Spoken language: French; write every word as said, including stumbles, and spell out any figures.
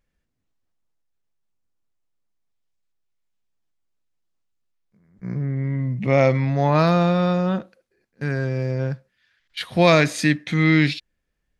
Hmm, Bah moi, euh, je crois assez peu.